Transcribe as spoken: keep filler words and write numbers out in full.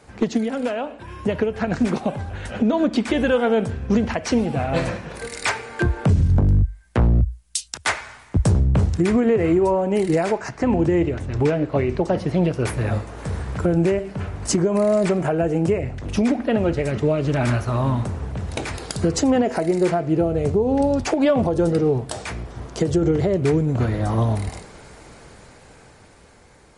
그게 중요한가요? 그냥 그렇다는 거. 너무 깊게 들어가면 우린 다칩니다. 일구일일 에이원이 얘하고 같은 모델이었어요. 모양이 거의 똑같이 생겼었어요. 그런데 지금은 좀 달라진 게 중복되는 걸 제가 좋아하지 않아서 그래서 측면의 각인도 다 밀어내고 초기형 버전으로 개조를 해 놓은 거예요.